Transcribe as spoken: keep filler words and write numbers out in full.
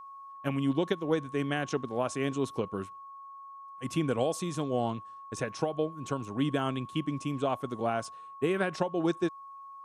And when you look at the way that they match up with the Los Angeles Clippers, a team that all season long has had trouble in terms of rebounding, keeping teams off of the glass, they have had trouble with this